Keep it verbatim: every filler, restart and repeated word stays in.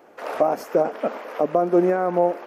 Basta, abbandoniamo